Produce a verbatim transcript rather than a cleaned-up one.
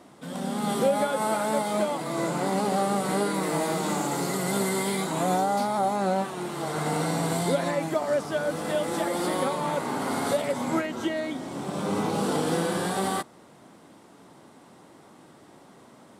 There goes backup stop. Rene Gorison still chasing hard. There's Bridgie.